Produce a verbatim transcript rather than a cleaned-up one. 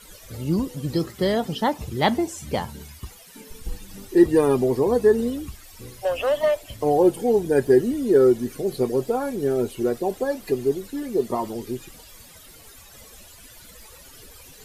View du docteur Jacques Labesca. Eh bien, bonjour Nathalie. Bonjour Jacques. On retrouve Nathalie euh, du fond de sa Bretagne, hein, sous la tempête, comme d'habitude. Pardon, je suis...